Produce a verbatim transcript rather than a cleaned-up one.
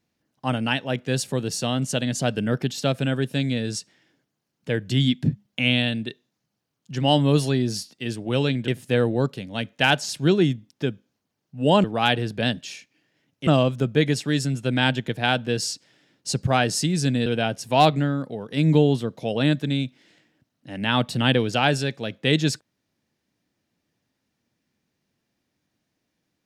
on a night like this for the Suns, setting aside the Nurkic stuff and everything, is they're deep, and Jamal Mosley is is willing to, if they're working. Like, that's really the one to ride his bench. One of the biggest reasons the Magic have had this surprise season, either that's Wagner or Ingles or Cole Anthony, and now tonight it was Isaac. Like, they just